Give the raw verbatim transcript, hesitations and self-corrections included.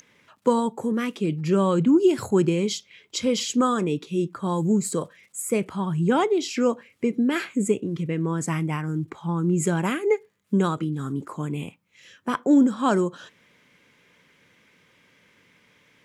با کمک جادوی خودش چشمان کیکاووس و سپاهیانش رو به محض اینکه به مازندران پا میذارن نابینا میکنه و اونها رو